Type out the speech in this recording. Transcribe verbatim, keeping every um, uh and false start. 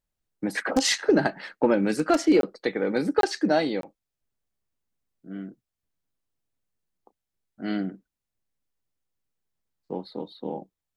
難しくない？ごめん、難しいよって言ったけど、難しくないよ。うん。うん。そうそうそう。